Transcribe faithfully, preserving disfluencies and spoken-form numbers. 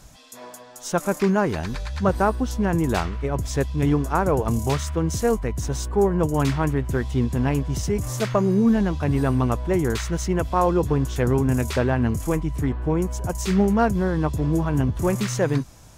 Sa katunayan, matapos nga nilang i-upset ngayong araw ang Boston Celtics sa score na one thirteen to ninety-six sa pangunguna ng kanilang mga players na sina Paolo Banchero na nagtala ng twenty-three points at si Mo Wagner na kumuha ng twenty-seven